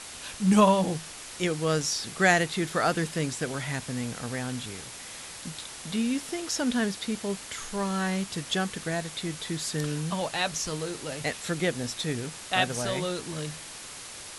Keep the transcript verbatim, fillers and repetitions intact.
No, it was gratitude for other things that were happening around you. Do you think sometimes people try to jump to gratitude too soon? Oh, absolutely. And forgiveness, too, by the way. Absolutely.